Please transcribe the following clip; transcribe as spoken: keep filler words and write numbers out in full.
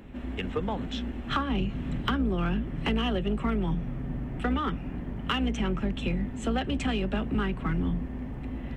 in Vermont. Hi, I'm Laura, and I live in Cornwall, Vermont. I'm the town clerk here, so let me tell you about my Cornwall.